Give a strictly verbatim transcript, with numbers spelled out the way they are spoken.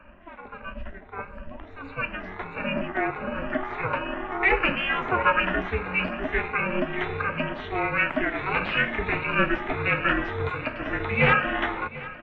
Bienvenidos a una habitación especial para dormir un camino suave hacia la noche que te ayuda a despertar de los pensamientos del día.